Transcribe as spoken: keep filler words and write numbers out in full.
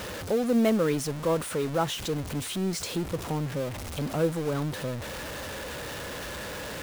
All the memories of Godfrey rushed in a confused heap upon her and overwhelmed her.